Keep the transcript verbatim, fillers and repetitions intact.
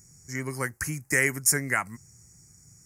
You look like Pete Davidson got